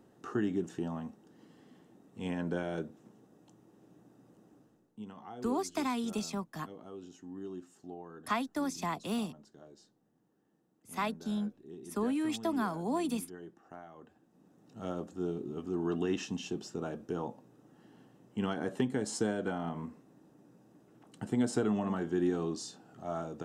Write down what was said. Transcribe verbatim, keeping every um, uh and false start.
pretty good feeling. And uh, you know, I どうしたらいいでしょうか。回答者 A、最近そういう人が多いです。Of the of the relationships that I built. You know, I, I think I said um, I think I said in one of my videos uh, that